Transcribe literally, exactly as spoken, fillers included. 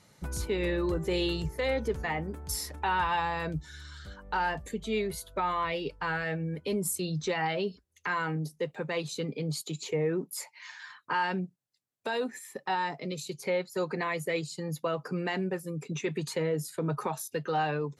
to the third event um, uh, produced by um, I N C J and the Probation Institute. Um, both uh, initiatives, organisations welcome members and contributors from across the globe.